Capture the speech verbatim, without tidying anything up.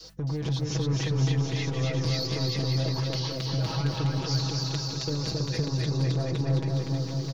The greatest authority on human life started in the height of the self-fulfilling like